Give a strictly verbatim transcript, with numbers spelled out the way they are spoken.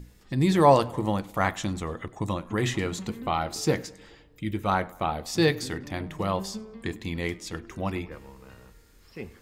And these are all equivalent fractions or equivalent ratios to five sixths. If you divide five sixths or ten twelfths, fifteen eighths or twenty